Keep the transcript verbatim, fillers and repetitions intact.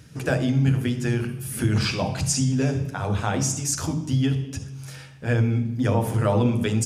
Auch immer wieder für Schlagzeilen, auch heiß diskutiert. Ähm, ja, vor allem, wenn